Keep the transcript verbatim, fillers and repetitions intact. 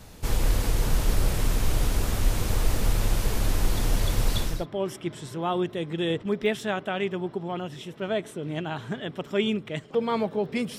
Do Polski przysyłały te gry. Mój pierwszy Atari to był kupowany oczywiście z Peweksu, nie? Na, pod choinkę. Tu mam około pięć